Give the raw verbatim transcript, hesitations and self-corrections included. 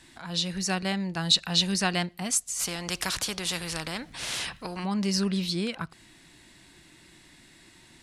à Jérusalem, dans, à Jérusalem-Est. C'est un des quartiers de Jérusalem, au Mont des Oliviers.